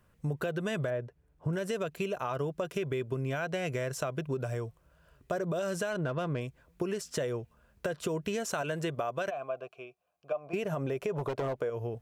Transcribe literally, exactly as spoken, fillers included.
मुक़दमे बैदि हुन जे वकील आरोप खे बेबुनियाद ऐं ग़ैरु साबित ॿुधायो, पर ॿ हज़ार नव में पुलिस चयो त चोटीह सालनि जे बाबर अहमद खे गंभीर हमले खे भुगतणो पियो हो।